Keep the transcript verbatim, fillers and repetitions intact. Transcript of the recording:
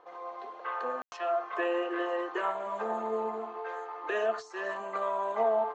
ton chapelle d'en haut, berce nos